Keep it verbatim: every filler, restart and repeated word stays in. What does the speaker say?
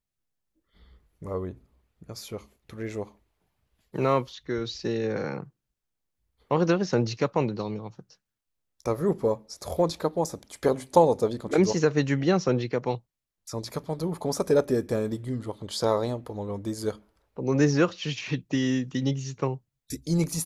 Bah oui, bien sûr, tous les jours. Non, parce que c'est... euh, En vrai, de vrai, c'est handicapant de dormir, en fait. T'as vu ou pas? C'est trop handicapant, ça. Tu perds du temps dans ta vie quand tu Même si dors. ça fait du bien, c'est handicapant. C'est handicapant de ouf. Comment ça, t'es là, t'es t'es un légume, genre, quand tu sers à rien pendant des heures. Pendant des heures, tu, tu t'es t'es inexistant. T'es inexistant.